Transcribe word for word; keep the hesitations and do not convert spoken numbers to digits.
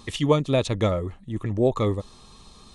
If you won't let her go, you can walk over